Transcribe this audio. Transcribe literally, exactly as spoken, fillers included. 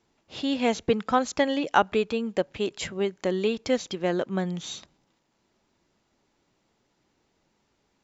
he has been constantly updating the page with the latest developments